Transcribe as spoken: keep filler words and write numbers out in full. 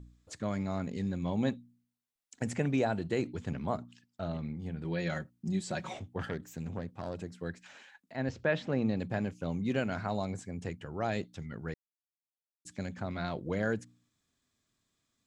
what's going on in the moment, it's going to be out of date within a month. Um, you know, the way our news cycle works and the way politics works, and especially in independent film, you don't know how long it's going to take to write, to it's going to come out, where it's